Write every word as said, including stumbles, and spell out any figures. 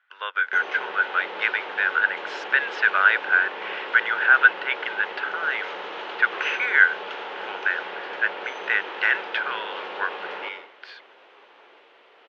love of your children by giving them an expensive iPad when you haven't taken the time to care for them and meet their dental or